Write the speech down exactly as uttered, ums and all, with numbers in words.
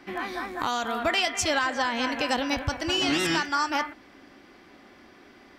और बड़े अच्छे राजा हैं। इनके घर में पत्नी है जिसका नाम है